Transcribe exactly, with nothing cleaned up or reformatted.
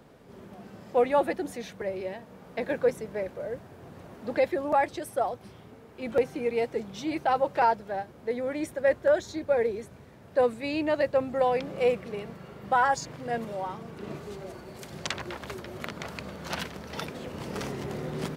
Por jo vetëm si shprehje, e kërkoj si vepër, duke filluar që sot, i bëj thirrje të gjithë avokatëve dhe juristëve të Shqipërisë të vinë dhe të mbrojnë Eglin bashkë me mua.